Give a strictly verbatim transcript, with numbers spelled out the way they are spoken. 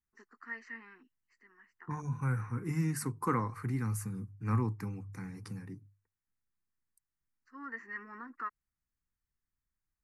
ずっと会社員してました。ああ、はいはい。ええ、そっからフリーランスになろうって思ったんや、いきなり。そうですね、もうなんか、